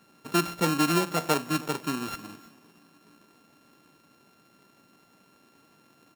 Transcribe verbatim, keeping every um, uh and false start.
tot tendiria cap al bipartidisme.